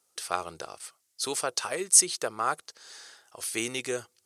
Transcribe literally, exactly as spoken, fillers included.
fahren darf. So verteilt sich der Markt auf wenige